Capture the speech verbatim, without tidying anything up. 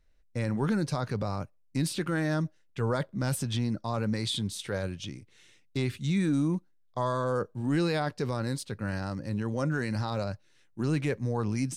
And we're going to talk about Instagram direct messaging automation strategy. If you are really active on Instagram and you're wondering how to really get more leads